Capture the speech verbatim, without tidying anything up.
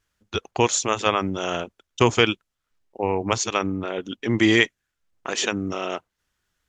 كورس مثلا توفل، ومثلا الام بي اي، عشان